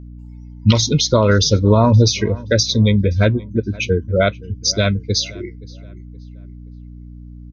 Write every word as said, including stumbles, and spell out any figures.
Muslim scholars have a long history of questioning the Hadith literature throughout Islamic history.